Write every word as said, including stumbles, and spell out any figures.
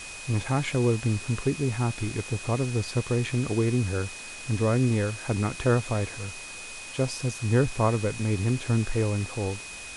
Natasha would have been completely happy if the thought of the separation awaiting her and drawing near had not terrified her, just as the mere thought of it made him turn pale and cold.